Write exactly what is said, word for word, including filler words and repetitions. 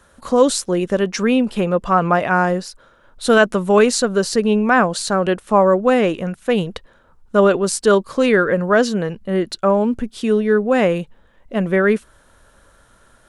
closely that a dream came upon my eyes, so that the voice of the singing mouse sounded far away and faint, though it was still clear and resonant in its own peculiar way, and very